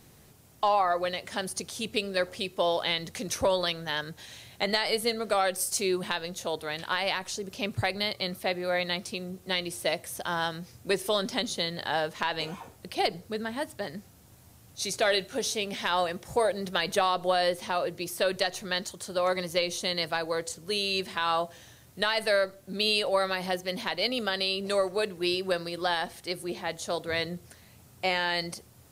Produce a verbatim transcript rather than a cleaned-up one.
are when it comes to keeping their people and controlling them. And that is in regards to having children. I actually became pregnant in February nineteen ninety-six um, with full intention of having a kid with my husband. She started pushing how important my job was, how it would be so detrimental to the organization if I were to leave, how neither me or my husband had any money, nor would we when we left if we had children. And